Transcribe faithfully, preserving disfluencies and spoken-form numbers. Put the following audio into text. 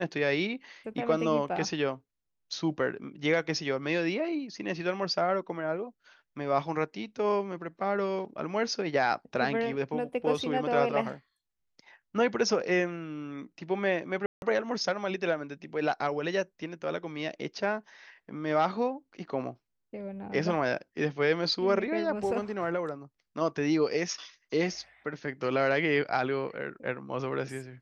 estoy ahí y Totalmente cuando, qué equipado. sé yo, súper, llega, qué sé yo, al mediodía y si necesito almorzar o comer algo, me bajo un ratito, me preparo, almuerzo y ya, tranqui, Pero después no te puedo cocina subirme tu otra vez a abuela. trabajar. No, y por eso, em, tipo, me, me preparo para ir a almorzar nomás, literalmente, tipo, y la abuela ya tiene toda la comida hecha, me bajo y como. Qué buena Eso no onda. vaya. Y después me subo Qué, qué arriba y ya puedo hermoso. continuar laburando. No, te digo, es, es perfecto. La verdad que es algo her- hermoso, por así decirlo.